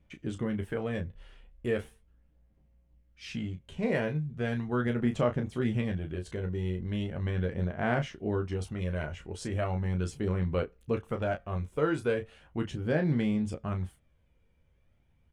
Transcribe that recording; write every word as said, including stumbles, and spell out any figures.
is going to fill in. If she can, then we're going to be talking three-handed. It's going to be me, Amanda, and Ash, or just me and Ash. We'll see how Amanda's feeling, but look for that on Thursday, which then means on